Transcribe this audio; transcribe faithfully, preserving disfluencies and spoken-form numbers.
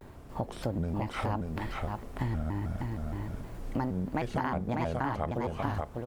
หกส่วนหนึ่งนะครับนะครับมันไม่สะอาดยังไงบ้างยังไงบ้าง